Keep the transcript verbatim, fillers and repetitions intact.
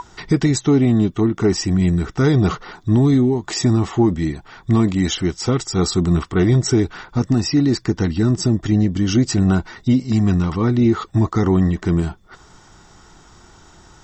Эта история не только о семейных тайнах, но и о ксенофобии. Многие швейцарцы, особенно в провинции, относились к итальянцам пренебрежительно и именовали их макаронниками.